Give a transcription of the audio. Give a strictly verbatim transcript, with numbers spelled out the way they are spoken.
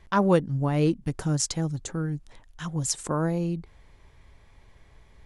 I wouldn't wait because, tell the truth, I was afraid.